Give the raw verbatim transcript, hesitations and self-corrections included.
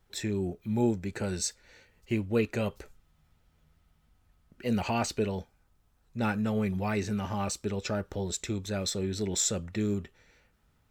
to move because he'd wake up in the hospital not knowing why he's in the hospital, try to pull his tubes out, so he was a little subdued.